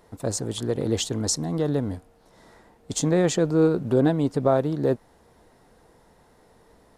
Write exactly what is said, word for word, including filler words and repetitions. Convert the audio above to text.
felsefecileri eleştirmesini engellemiyor. İçinde yaşadığı dönem itibariyle